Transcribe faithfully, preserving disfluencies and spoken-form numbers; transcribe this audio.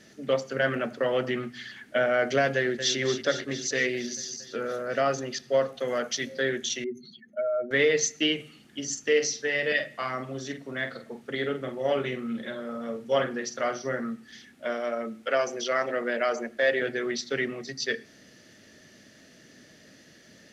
dosta vremena provodim gledajući utakmice iz raznih sportova, čitajući vesti iz te sfere, a muziku nekako prirodno volim, volim da istražujem razne žanrove, razne periode u istoriji muzice.